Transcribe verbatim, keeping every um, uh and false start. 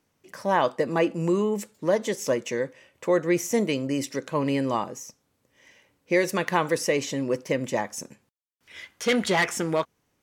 clout that might move legislature toward rescinding these draconian laws. Here's my conversation with Tim Jackson. Tim Jackson, welcome.